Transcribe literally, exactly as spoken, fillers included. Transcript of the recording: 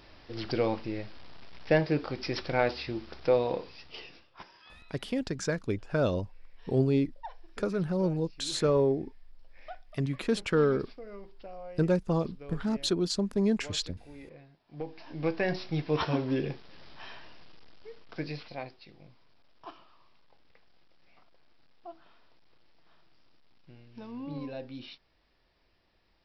zdrowie. Ten tylko cię stracił, kto... I can't exactly tell, only Cousin Helen looked so... And you kissed her, and I thought perhaps it was something interesting. Bo, bo tęskni po tobie. Kto cię stracił. Mila biś.